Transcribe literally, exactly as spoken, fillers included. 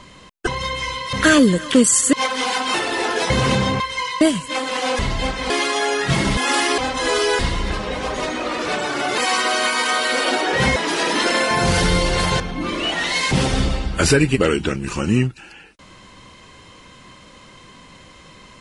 القصة اثری که برایتان میخوانیم